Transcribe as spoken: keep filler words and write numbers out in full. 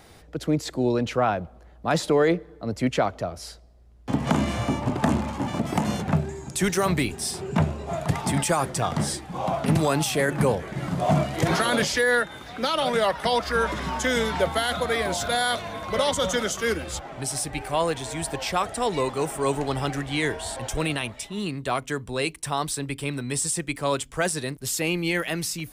between school and tribe. My story on the Two Choctaws. Two drum beats, two Choctaws, and one shared goal. We're trying to share not only our culture to the faculty and staff, but also to the students. Mississippi College has used the Choctaw logo for over one hundred years. In twenty nineteen, Doctor Blake Thompson became the Mississippi College president, the same year M C